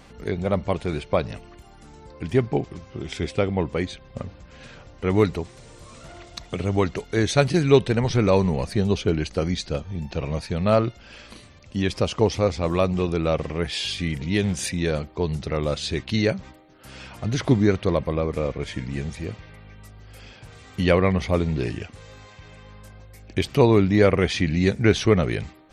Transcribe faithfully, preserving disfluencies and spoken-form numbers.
en gran parte de España. El tiempo pues, está como el país, ¿no? revuelto. revuelto. Eh, Sánchez lo tenemos en la ONU, haciéndose el estadista internacional y estas cosas, hablando de la resiliencia contra la sequía. Han descubierto la palabra resiliencia y ahora no salen de ella. Es todo el día resiliente, les suena bien.